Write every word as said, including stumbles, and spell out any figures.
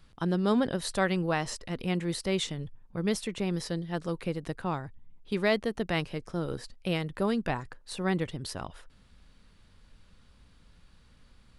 On the moment of starting west at Andrews Station, where Mister Jameson had located the car, he read that the bank had closed and, going back, surrendered himself.